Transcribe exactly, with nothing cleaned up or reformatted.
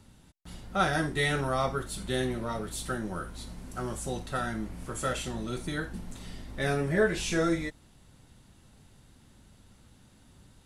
Hi, I'm Dan Roberts of Daniel Roberts Stringworks. I'm a full-time professional luthier, and I'm here to show you